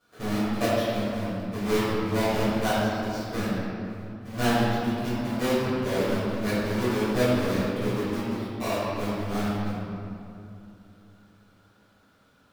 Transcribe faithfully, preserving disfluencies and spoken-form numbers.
from attachment and the work of wrong past is spent. Manage to keep the work together and get a little better until the people's part one time.